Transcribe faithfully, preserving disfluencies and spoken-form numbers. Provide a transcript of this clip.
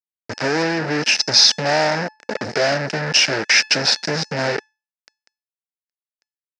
The boy reached a small, abandoned church just as night